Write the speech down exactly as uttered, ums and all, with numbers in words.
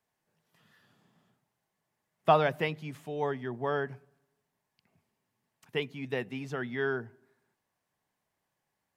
Father, I thank you for your word. Thank you that these are your